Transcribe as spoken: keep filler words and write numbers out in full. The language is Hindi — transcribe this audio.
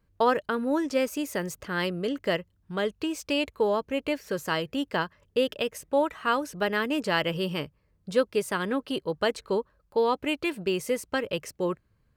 और अमूल जैसी संस्थाएं मिलकर मल्टी स्टेट कोऑपरेटिव सोसाइटी का एक एक्सपोर्ट हाउस बनाने जा रहे हैं, जो किसानों की उपज को कोऑपरेटिव बेसिस पर एक्सपोर्ट